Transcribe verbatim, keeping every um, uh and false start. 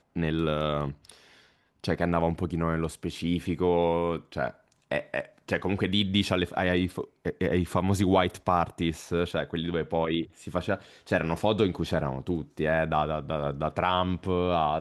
nel, cioè che andava un pochino nello specifico, cioè, è- è- cioè comunque lì dice alle- ai, ai fo- ai- ai famosi white parties, cioè quelli dove poi si faceva, c'erano foto in cui c'erano tutti, eh, da, da- da- da Trump a